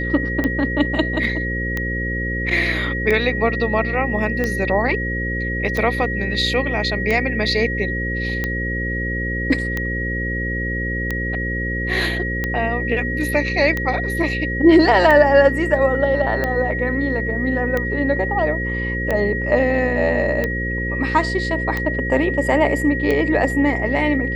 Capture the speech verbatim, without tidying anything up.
بيقول لك برضو مرة مهندس زراعي اترفض من الشغل عشان بيعمل مشاتل. اه بجد سخافة سخافة. لا لا لا لذيذة والله، لا لا لا جميلة جميلة، لو بتقولي انه كانت حلوة. طيب آه محدش شاف واحدة في الطريق فسألها اسمك ايه؟ قالت له اسماء. قال لها يعني